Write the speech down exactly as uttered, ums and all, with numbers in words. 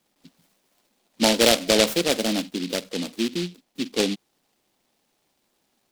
Malgrat de la seva gran activitat com a crític i com